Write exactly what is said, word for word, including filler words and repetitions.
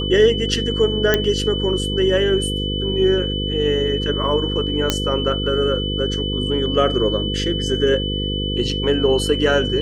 Yaya geçidi konumundan geçme konusunda yaya üstünlüğü e, tabii Avrupa dünya standartları da çok uzun yıllardır olan bir şey. Bize de gecikmeli de olsa geldi.